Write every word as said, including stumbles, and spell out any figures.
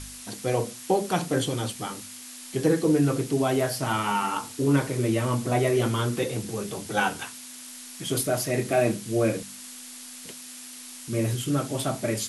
pero pocas personas van. Yo te recomiendo que tú vayas a una que le llaman Playa Diamante en Puerto Plata. Eso está cerca del puerto. Mira, eso es una cosa preciosa.